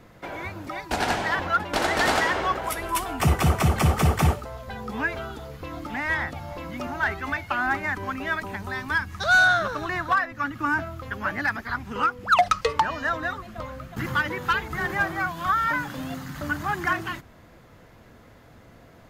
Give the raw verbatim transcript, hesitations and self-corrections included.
ก็ไม่ตายอ่ะตัวนี้มันแข็งแรงมากเราต้องรีบว่ายไปก่อนดีกว่าจังหวะนี้แหละมันกำลังเผลอเร็วเร็วเร็วรีบไปรีบไปเนี่ยเนี่ยเนี่ยว้ามันพ่นใหญ่ใส่